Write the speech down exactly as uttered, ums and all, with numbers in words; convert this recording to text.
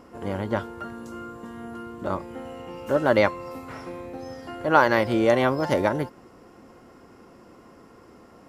Đẹp đấy chưa? Đó, rất là đẹp. Cái loại này thì anh em có thể gắn được